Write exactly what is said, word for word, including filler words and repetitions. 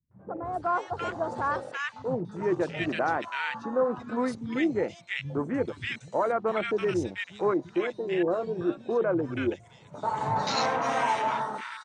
Também eu gosto de dançar. Um dia de atividade que não exclui ninguém. Duvida? Olha a dona Severina, oitenta e um anos de pura alegria.